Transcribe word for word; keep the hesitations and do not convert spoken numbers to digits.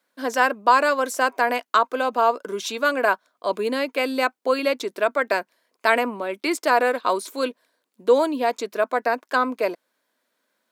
दोन हजार बारा वर्सा ताणें आपलो भाव ऋषी वांगडा अभिनय केल्ल्या पयल्या चित्रपटांत ताणें मल्टी स्टारर हाऊसफुल दोन ह्या चित्रपटांत काम केलें.